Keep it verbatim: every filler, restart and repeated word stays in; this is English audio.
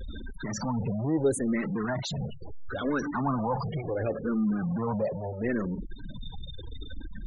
that's going to move us in that direction. I want, I want to work with people to help them uh, build that momentum